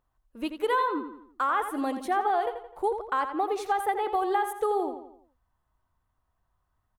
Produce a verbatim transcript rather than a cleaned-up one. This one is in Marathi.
विक्रम, आज मंचावर खूप आत्मविश्वासाने बोललास तू.